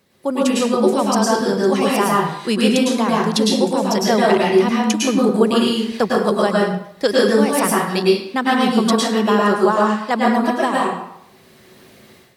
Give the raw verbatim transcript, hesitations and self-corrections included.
Quân ủy Trung ương Bộ Quốc phòng do Thượng tướng Vũ Hải Sản, Ủy viên Trung ương Đảng, Thứ trưởng Bộ Quốc phòng dẫn đầu đã đến thăm chúc mừng cục quân y Tổng cục Hậu cần. Thượng tướng Vũ Hải Sản khẳng định năm hai nghìn không trăm hai mươi ba vừa qua là một năm vất vả.